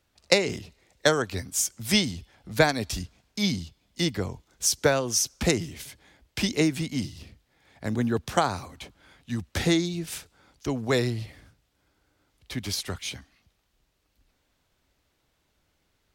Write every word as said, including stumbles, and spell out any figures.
A, arrogance. V, vanity. E, ego, spells pave. P A V E. And when you're proud, you pave the way to destruction.